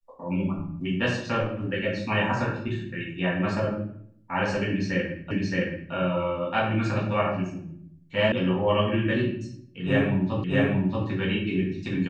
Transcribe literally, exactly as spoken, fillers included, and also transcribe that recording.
عموما بيتدس بسبب الدجاجات الصناعيه. حصلت كتير في التاريخ. يعني مثلا على سبيل المثال مثال آه قبل مثلا اختراع التليفون، كان اللي هو رجل البريد، اللي مم. يعمل منظمه اللي مم. يعمل منظمه البريد اللي بتكتب